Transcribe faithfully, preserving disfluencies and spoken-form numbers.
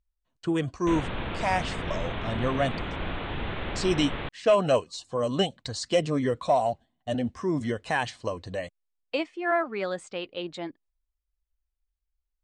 to improve cash flow on your rental. See the show notes for a link to schedule your call and improve your cash flow today. If you're a real estate agent,